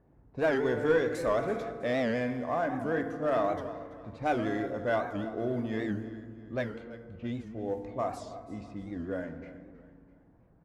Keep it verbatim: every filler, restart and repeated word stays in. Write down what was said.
Today we're very excited, and I'm very proud to tell you about the all-new Link G four Plus E C U range.